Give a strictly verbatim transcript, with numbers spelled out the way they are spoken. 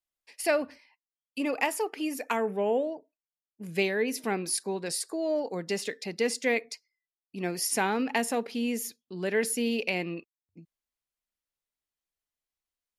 So, you know, S L Ps, our role varies from school to school or district to district. You know, some S L Ps, literacy and